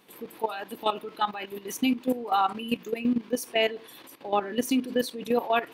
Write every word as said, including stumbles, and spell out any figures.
the call could come while you're listening to uh, me doing the spell or listening to this video, or